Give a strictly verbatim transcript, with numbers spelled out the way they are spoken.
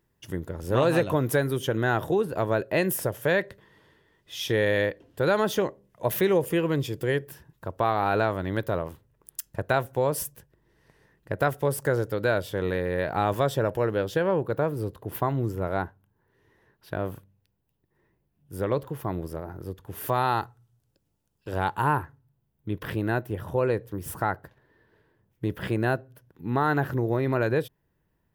חושבים כך. זה לא איזה קונצנזוס של מאה אחוז, אבל אין ספק שאתה יודע משהו, אפילו אופיר בן שטרית, כפרה עליו, אני מת עליו, כתב פוסט, כתב פוסט כזה, אתה יודע, של אהבה של הפועל באר שבע, הוא כתב, זו תקופה מוזרה. עכשיו, זו לא תקופה מוזרה, זו תקופה רעה מבחינת יכולת משחק, מבחינת מה אנחנו רואים על הדשא.